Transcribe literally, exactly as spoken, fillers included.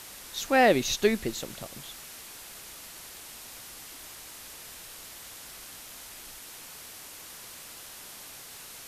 I swear he's stupid sometimes.